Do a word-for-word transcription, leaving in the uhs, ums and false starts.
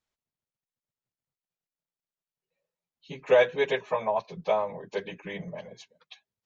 He graduated from Notre Dame with a degree in management.